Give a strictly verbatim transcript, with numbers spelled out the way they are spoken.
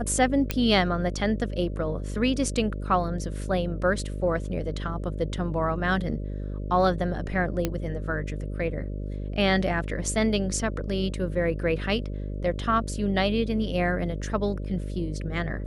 At seven p m on the tenth of April, three distinct columns of flame burst forth near the top of the Tomboro mountain, all of them apparently within the verge of the crater. And after ascending separately to a very great height, their tops united in the air in a troubled, confused manner.